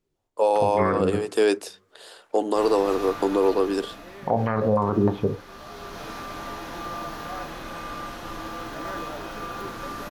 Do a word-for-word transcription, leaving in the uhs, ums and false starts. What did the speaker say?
Aa, Favorilerim. evet evet. Onlar da vardı bak, onlar olabilir. Onlar da alır geçerim.